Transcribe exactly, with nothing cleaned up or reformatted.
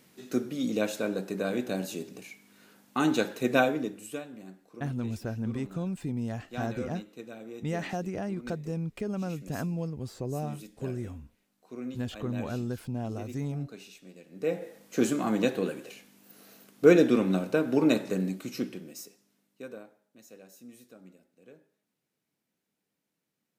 tıbbi ilaçlarla tedavi tercih edilir. Ancak tedaviyle düzelmeyen أهلا وسهلا بكم في مياه هادئة. مياه هادئة يقدم كلمة التأمل والصلاة كل يوم. نشكر مؤلفنا العظيم. Çözüm ameliyat olabilir. Böyle durumlarda burun etlerinin küçültülmesi ya da mesela sinüzit ameliyatları